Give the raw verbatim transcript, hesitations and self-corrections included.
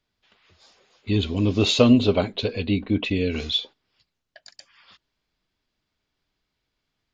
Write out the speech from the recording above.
He is one of the sons of actor Eddie Gutierrez.